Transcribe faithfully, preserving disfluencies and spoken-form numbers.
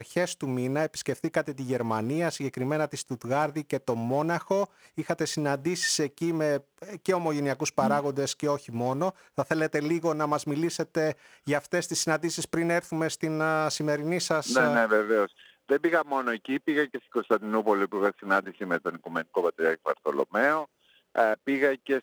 Αρχές του μήνα επισκεφθήκατε τη Γερμανία, συγκεκριμένα τη Στουτγάρδη και το Μόναχο. Είχατε συναντήσεις εκεί με και ομογενειακούς παράγοντες και όχι μόνο. Θα θέλετε λίγο να μας μιλήσετε για αυτές τις συναντήσεις πριν έρθουμε στην uh, σημερινή σας... Ναι, ναι, βεβαίως. Δεν πήγα μόνο εκεί, πήγα και στην Κωνσταντινούπολη που είχα συνάντηση με τον Οικουμενικό Πατριάρχη Βαρθολομαίο. Uh, πήγα και